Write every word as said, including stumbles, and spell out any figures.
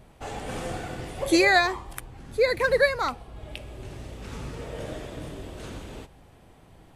Kira, Kira, come to Grandma.